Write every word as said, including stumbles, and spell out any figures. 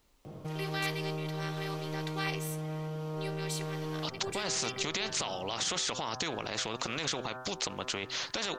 另外那个女团很有名的 Twice， 你有没有喜欢的呢？ Twice 有点早了，说实话，对我来说，可能那个时候我还不怎么追。但是